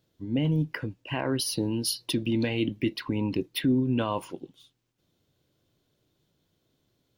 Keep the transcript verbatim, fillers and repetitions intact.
There are many comparisons to be made between the two novels.